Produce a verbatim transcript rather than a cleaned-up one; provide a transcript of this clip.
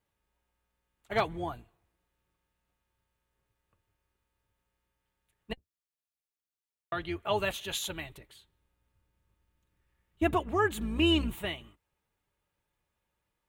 I got one. Now, argue, oh, that's just semantics. Yeah, but words mean things.